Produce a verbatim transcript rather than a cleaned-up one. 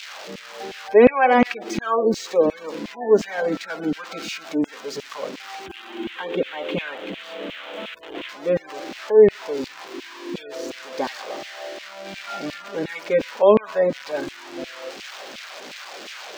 Then when I can tell the story of who was Harriet Tubman, what did she do that was important, I get my character. And then the third thing is the dialogue. And when I get all of that done,